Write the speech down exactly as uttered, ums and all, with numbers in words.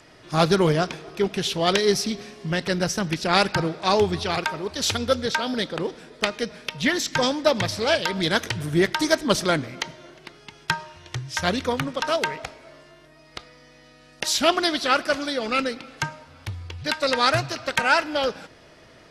हाजिर होया, क्योंकि सवाल ये सी मैं कहता सा विचार करो, आओ विचार करो तो संगत के सामने करो, ताकि जिस कौम का मसला है मेरा व्यक्तिगत मसला नहीं, सारी कौम को पता हो, सामने विचार करने आना नहीं, ते तलवारां ते तकरार नाल